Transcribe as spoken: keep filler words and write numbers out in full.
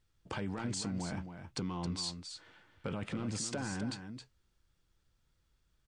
pay ransomware demands. But I can understand